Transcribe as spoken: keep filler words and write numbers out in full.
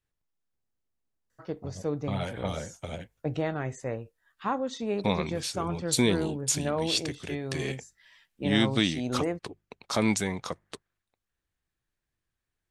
It was so はい、はい、dangerous. はい。Again, I say, how was she そう able な to んで just す。もう saunter 常 through に with 追 no 尾してくれて、issues? You know, sheユーブイ カッ lived. ト、完全カット。